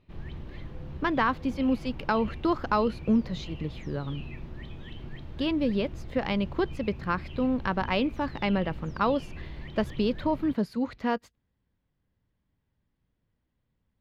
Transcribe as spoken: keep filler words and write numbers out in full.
Man darf diese Musik auch durchaus unterschiedlich hören. Gehen wir jetzt für eine kurze Betrachtung aber einfach einmal davon aus, dass Beethoven versucht hat,